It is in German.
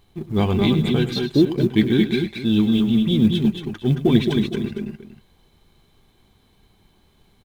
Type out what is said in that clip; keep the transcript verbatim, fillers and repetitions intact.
waren ebenfalls hochentwickelt, sowie die Bienenzucht, um Honig zu gewinnen.